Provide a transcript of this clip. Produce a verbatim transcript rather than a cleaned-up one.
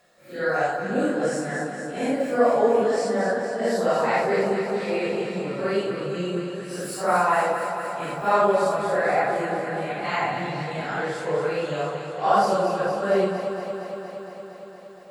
If you're a new listener, and if you're an old listener as well, I greatly appreciate it if you would rate, review, subscribe, and follow us on Twitter at Living at B G N underscore radio. Also, leave a footage